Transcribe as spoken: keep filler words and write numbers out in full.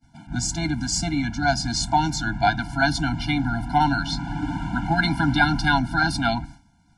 The State of the City address is sponsored by the Fresno Chamber of Commerce. Reporting from downtown Fresno,